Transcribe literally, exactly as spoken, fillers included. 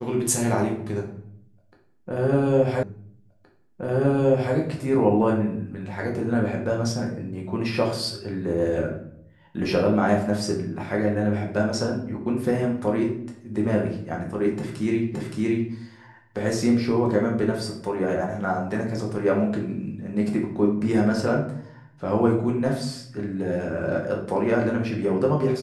شغل بتسهل عليك وكده. أه ح- أه حاجات كتير والله. من من الحاجات اللي انا بحبها مثلا ان يكون الشخص اللي اللي شغال معايا في نفس الحاجه اللي انا بحبها مثلا يكون فاهم طريقه دماغي، يعني طريقه تفكيري تفكيري، بحيث يمشي هو كمان بنفس الطريقه. يعني احنا عندنا كذا طريقه ممكن نكتب الكود بيها مثلا، فهو يكون نفس ال- الطريقه اللي انا ماشي بيها، وده ما